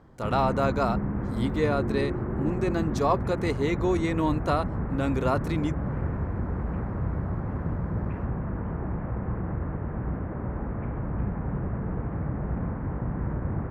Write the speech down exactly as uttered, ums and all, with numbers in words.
ತಡ ಆದಾಗ ಹೀಗೇ ಆದ್ರೆ ಮುಂದೆ ನನ್ ಜಾಬ್ ಕತೆ ಹೇಗೋ ಏನೋ ಅಂತ ನಂಗ್ ರಾತ್ರಿ ನಿದ್